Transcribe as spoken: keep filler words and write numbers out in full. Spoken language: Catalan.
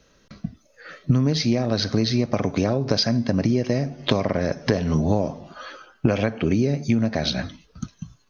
Només hi ha l'església parroquial de Santa Maria de Torredemugó, la rectoria i una casa.